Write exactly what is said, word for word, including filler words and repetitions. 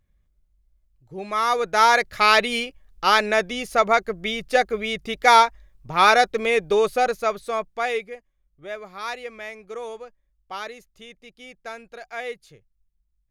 घुमावदार खाड़ी आ नदीसभक बीचक वीथिका भारतमे दोसर सबसँ पैघ व्यवहार्य मैङ्ग्रोव पारिस्थितिकी तन्त्र अछि।